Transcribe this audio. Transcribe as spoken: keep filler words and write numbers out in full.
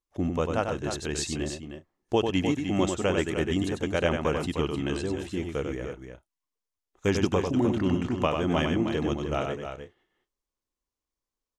cumpătată despre sine, potrivit cu măsura de credință pe care a împărțit-o Dumnezeu fiecăruia. Căci după cum într-un trup avem mai multe mădurare,